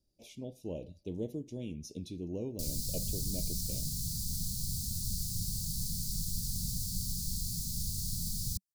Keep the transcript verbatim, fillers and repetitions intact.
National flood, the river drains into the lowlands of Turkmenistan.